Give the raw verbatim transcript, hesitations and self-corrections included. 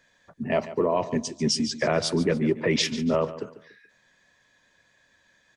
half court offense against these guys. So we got to be patient enough to